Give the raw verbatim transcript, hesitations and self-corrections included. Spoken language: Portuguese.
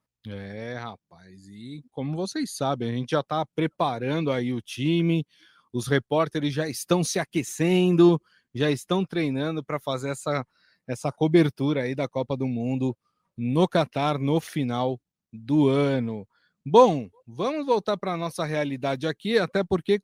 É, rapaz, e como vocês sabem, a gente já está preparando aí o time, os repórteres já estão se aquecendo, já estão treinando para fazer essa, essa cobertura aí da Copa do Mundo no Catar no final do ano. Bom, vamos voltar para a nossa realidade aqui, até porque